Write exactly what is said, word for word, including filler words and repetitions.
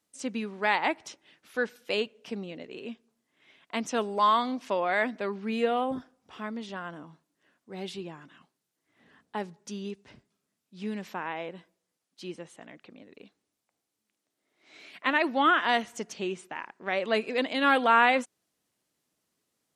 to be wrecked for fake community and to long for the real Parmigiano Reggiano of deep, unified, Jesus-centered community. And I want us to taste that, right? Like in, in our lives,